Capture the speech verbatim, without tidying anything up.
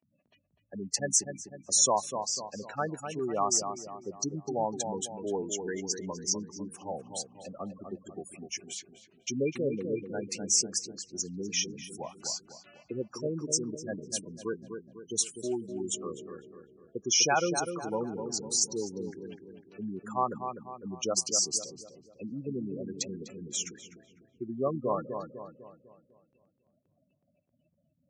An intensity, a softness, and a kind of curiosity that didn't belong to most boys raised among zinc-roof homes and unpredictable futures. Jamaica in the late nineteen sixties was a nation in flux. It had claimed its independence from Britain just four years earlier, but the shadows of colonialism still lingered in the economy, in the justice system, and even in the entertainment industry. For the young Garner,